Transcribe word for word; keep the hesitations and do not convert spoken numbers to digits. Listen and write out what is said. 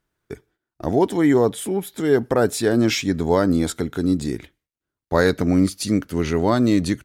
А вот в ее отсутствие протянешь едва несколько недель. Поэтому инстинкт выживания диктует